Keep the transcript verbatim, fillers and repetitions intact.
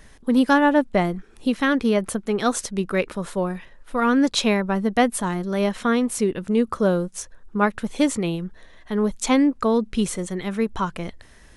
When he got out of bed, he found he had something else to be grateful for, for on the chair by the bedside lay a fine suit of new clothes, marked with his name, and with ten gold pieces in every pocket.